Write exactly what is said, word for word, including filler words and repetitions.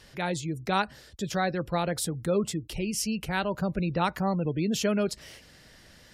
Guys, you've got to try their products, so go to K C Cattle Company dot com. It'll be in the show notes.